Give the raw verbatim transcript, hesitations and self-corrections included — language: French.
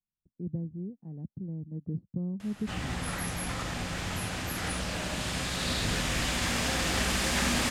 est basé à la plaine de sport de Tours.